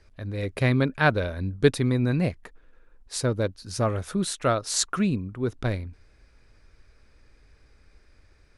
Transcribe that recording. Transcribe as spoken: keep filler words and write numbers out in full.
And there came an adder and bit him in the neck, so that Zarathustra screamed with pain.